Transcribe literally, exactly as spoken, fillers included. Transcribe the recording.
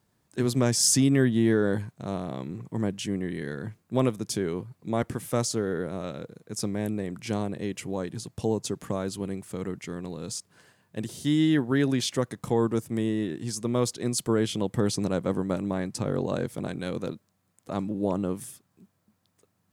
it was my senior year um, or my junior year, one of the two. My professor, uh, it's a man named John H. White. He's a Pulitzer Prize-winning photojournalist. And he really struck a chord with me. He's the most inspirational person that I've ever met in my entire life, and I know that I'm one of